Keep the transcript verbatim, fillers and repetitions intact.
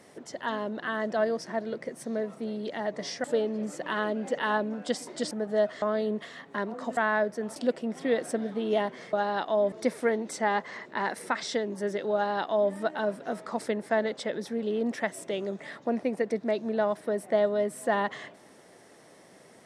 Um, and I also had a look at some of the uh, the shrines and um, just just some of the fine um, crowds, and looking through at some of the uh, uh, of different uh, uh, fashions, as it were, of, of of coffin furniture. It was really interesting, and one of the things that did make me laugh was there was. Uh,